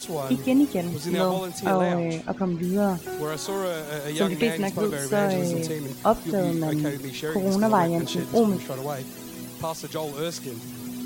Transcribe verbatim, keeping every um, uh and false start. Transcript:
Igen igen med at, at komme videre. Som de fleste nok ved, så øh, opdagede man coronavarianten Omikron